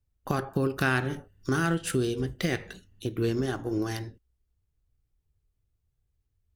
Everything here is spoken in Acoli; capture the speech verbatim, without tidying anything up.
Kot pol kare maro cwer matek i dwe me abungwen.